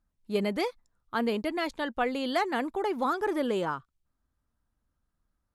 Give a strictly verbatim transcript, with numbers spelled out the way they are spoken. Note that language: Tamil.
என்னது, அந்த இன்டர்நேஷனல் பள்ளியில நன்கொடை வாங்குறது இல்லையா?